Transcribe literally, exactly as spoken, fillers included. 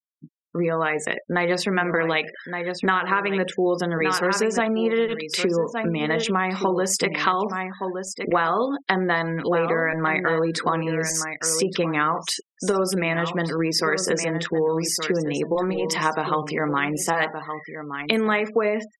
realize it. And I just remember like and I just not having like, the tools and resources I needed to I manage needed my to holistic manage health my holistic well. And then well, later in my early twenties, seeking out those management resources and tools to enable me to have a healthier mindset in life with.